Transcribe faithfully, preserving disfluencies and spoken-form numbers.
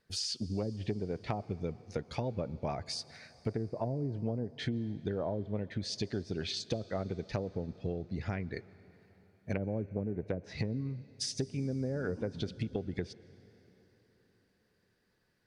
wedged into the top of the, the call button box, but there's always one or two, there are always one or two stickers that are stuck onto the telephone pole behind it. And I've always wondered if that's him sticking them there, or if that's just people because